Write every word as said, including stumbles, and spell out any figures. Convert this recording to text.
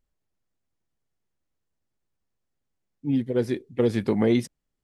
Y pero si, pero si tú me dices